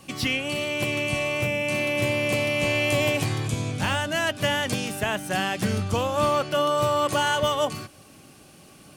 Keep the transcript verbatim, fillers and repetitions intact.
あなたに捧ぐ言葉を